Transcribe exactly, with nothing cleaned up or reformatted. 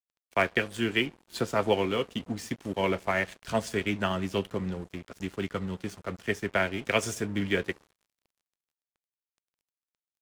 faire perdurer ce savoir-là, puis aussi pouvoir le faire transférer dans les autres communautés. Parce que des fois, les communautés sont comme très séparées grâce à cette bibliothèque.